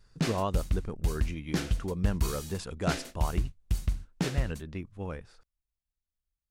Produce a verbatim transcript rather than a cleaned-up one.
Draw the flippant words you use to a member of this august body? Demanded a deep voice.